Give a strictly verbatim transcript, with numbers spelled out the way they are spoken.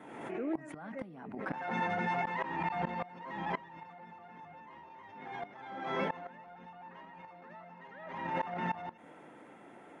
Zlata jabuka.